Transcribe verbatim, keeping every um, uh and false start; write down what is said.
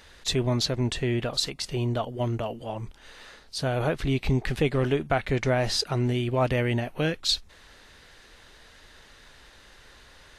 two one seven two dot sixteen dot one dot one. So hopefully you can configure a loopback address and the wide area networks.